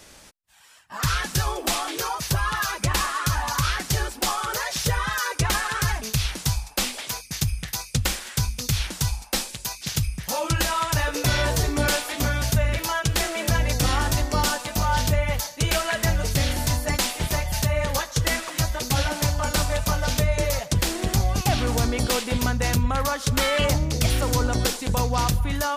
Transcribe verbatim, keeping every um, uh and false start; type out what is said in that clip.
I don't want no fly guy, I just want a shy guy. Oh Lord have mercy, mercy, mercy. Man, give me money, party, party, party. The whole of them look sexy, sexy, sexy. Watch them just to follow me, follow me, follow me. Everywhere me go, the man them a rush me. It's a whole of pretty but what feel up.